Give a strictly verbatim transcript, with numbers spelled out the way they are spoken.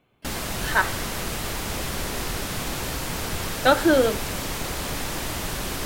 ค่ะก็คือ